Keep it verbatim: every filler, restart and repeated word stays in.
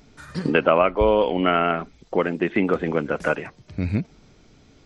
De tabaco, unas cuarenta y cinco o cincuenta hectáreas. Uh-huh.